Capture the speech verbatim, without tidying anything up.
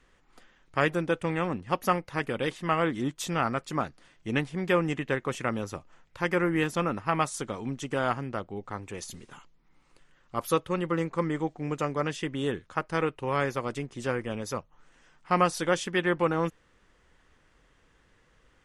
바이든 대통령은 협상 타결에 희망을 잃지는 않았지만 이는 힘겨운 일이 될 것이라면서 타결을 위해서는 하마스가 움직여야 한다고 강조했습니다. 앞서 토니 블링컨 미국 국무장관은 십이일 카타르 도하에서 가진 기자회견에서 하마스가 십일일 보내온